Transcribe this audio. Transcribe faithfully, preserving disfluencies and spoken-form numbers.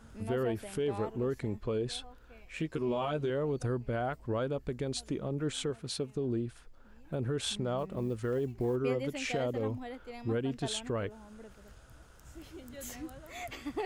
very favorite lurking place, she could lie there with her back right up against the undersurface of the leaf and her snout on the very border of its shadow, ready to strike.